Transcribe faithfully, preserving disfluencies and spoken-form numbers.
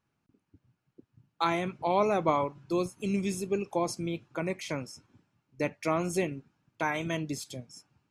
I am all about those invisible cosmic connections that transcend time and distance.